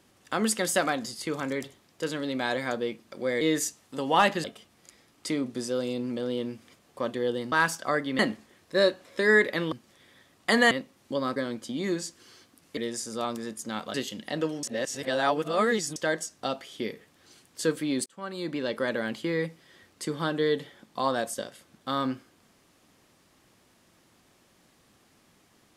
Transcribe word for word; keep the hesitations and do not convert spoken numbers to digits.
I'm just going to set mine to two hundred. Doesn't really matter how big, where it is. The Y position, like two bazillion, million, quadrillion. Last argument. The third and and then, well, not going to use, it is as long as it's not like position. And the this allow with our reason starts up here. So if you use twenty, you'd be like right around here, two hundred, all that stuff. Um...